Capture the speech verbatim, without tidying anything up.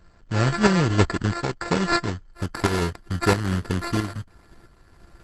Now look at me so closely. I clear in genuine confusion.